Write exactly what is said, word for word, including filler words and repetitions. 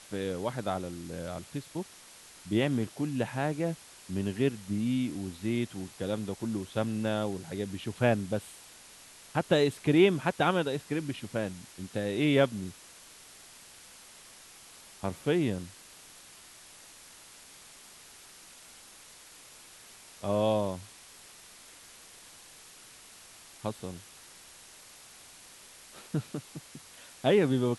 واحد على ال- على الفيسبوك بيعمل كل حاجة من غير دقيق وزيت والكلام ده كله وسمنة والحاجات بشوفان بس. حتى ايس كريم، حتى عمل ايس كريم بالشوفان. انت ايه يا ابني؟ حرفيا. اه. حصل. ايوه بيبقى